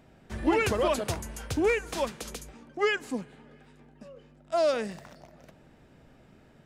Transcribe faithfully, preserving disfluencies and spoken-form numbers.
Winford! Winford! Winford! Oi!